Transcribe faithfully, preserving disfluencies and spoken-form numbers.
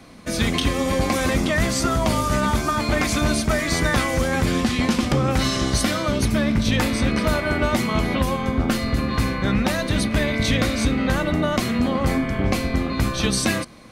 Secure when it came, so on off my face in the space now where you were. Still those pictures that cluttered up my floor, and they're just pictures and not nothing more. She'll send